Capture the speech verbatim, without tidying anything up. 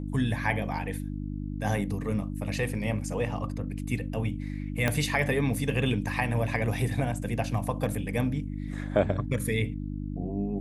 كل حاجه ابقى عارفها، ده هيضرنا. فانا شايف ان هي مساويها اكتر بكتير قوي. هي مفيش حاجه تقريبا مفيده غير الامتحان، هو الحاجه الوحيده اللي انا هستفيد عشان افكر في اللي جنبي افكر في ايه.